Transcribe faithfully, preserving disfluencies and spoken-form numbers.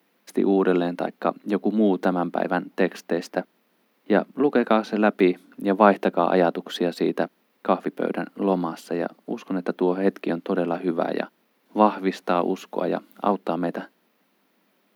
uudelleen tai joku muu tämän päivän teksteistä. Ja lukekaa se läpi ja vaihtakaa ajatuksia siitä kahvipöydän lomassa. Ja uskon, että tuo hetki on todella hyvä ja vahvistaa uskoa ja auttaa meitä